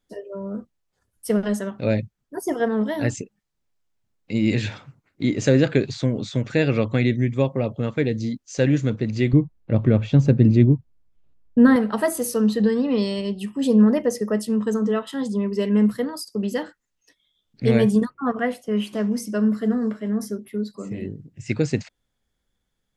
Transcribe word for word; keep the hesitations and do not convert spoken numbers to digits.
Genre, c'est vrai, ça va. Ouais. Non, c'est vraiment vrai, Ah, hein. c'est- et genre, et ça veut dire que son, son frère, genre, quand il est venu te voir pour la première fois, il a dit Salut, je m'appelle Diego, alors que leur chien s'appelle Diego. Non, en fait, c'est son pseudonyme et du coup, j'ai demandé parce que quand ils me présentaient leur chien, je dis, mais vous avez le même prénom, c'est trop bizarre. Et il m'a Ouais. dit, non, en vrai, je te- je t'avoue, c'est pas mon prénom, mon prénom, c'est autre chose, quoi. Mais... C'est c'est quoi cette